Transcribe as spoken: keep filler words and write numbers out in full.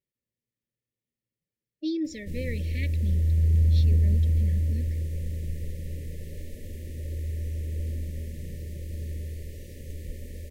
Themes are very hackneyed, she wrote in her book.